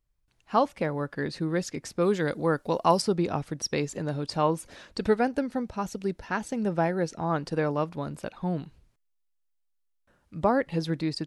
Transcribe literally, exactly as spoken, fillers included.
Healthcare workers who risk exposure at work will also be offered space in the hotels to prevent them from possibly passing the virus on to their loved ones at home. BART has reduced its